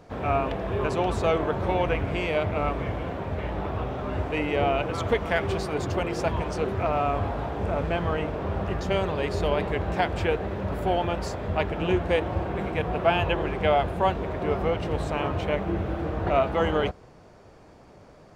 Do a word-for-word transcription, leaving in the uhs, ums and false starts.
Um, there's also recording here. Um, the uh, there's quick capture, so there's twenty seconds of uh, uh, memory internally, so I could capture the performance, I could loop it, we could get the band, everybody to go out front, we could do a virtual sound check, uh, very, very